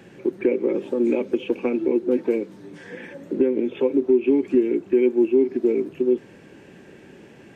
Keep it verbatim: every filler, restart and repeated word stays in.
خودکر و اصلا لب سخن باز نکرد. انسان بزرگیه، دل بزرگی داره، میتونه